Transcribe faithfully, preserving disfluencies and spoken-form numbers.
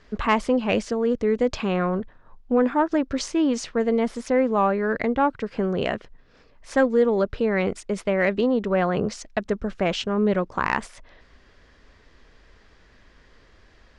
passing hastily through the town, one hardly perceives where the necessary lawyer and doctor can live. So little appearance is there of any dwellings of the professional middle class.